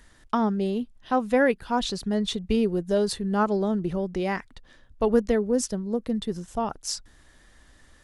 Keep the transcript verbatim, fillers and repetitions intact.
Ah me, how very cautious men should be with those who not alone behold the act, but with their wisdom look into the thoughts.